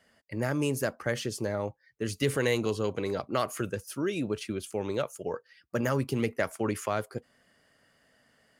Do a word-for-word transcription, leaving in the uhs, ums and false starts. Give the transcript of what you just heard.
And that means that Precious now, there's different angles opening up, not for the three, which he was forming up for, but now he can make that forty-five.